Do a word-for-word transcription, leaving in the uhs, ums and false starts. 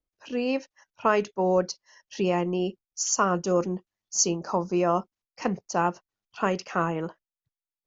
Prif rhaid bod rhieni sadwrn sy'n cofio cyntaf rhaid cael.